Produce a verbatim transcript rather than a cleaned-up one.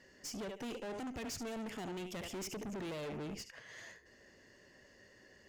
Γιατί όταν πάρεις μια μηχανή και αρχίσεις και τη δουλεύεις,